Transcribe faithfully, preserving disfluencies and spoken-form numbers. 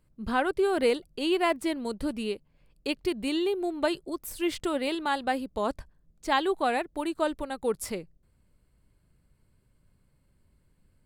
ভারতীয় রেল এই রাজ্যের মধ্য দিয়ে একটি দিল্লি মুম্বাই উৎসৃষ্ট রেল মালবাহী পথ চালু করার পরিকল্পনা করছে।